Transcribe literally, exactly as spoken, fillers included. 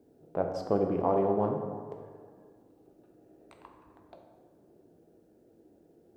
That's going to be audio one.